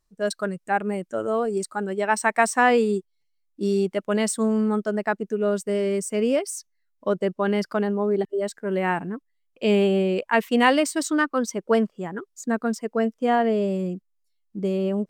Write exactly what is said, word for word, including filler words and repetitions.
desconectarme de todo, y es cuando llegas a casa y, y te pones un montón de capítulos de series o te pones con el móvil ahí a scrollear, ¿no? Eh, al final eso es una consecuencia, ¿no? Es una consecuencia de, de un